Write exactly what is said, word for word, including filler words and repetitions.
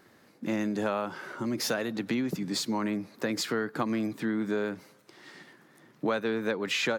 And uh, I'm excited to be with you this morning. Thanks for coming through the weather that would shut